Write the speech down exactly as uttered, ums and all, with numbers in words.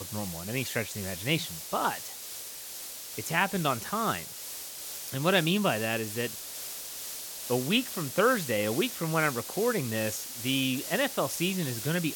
normal in any stretch of the imagination, but it's happened on time. And what I mean by that is that a week from Thursday, a week from when I'm recording this, the N F L season is going to be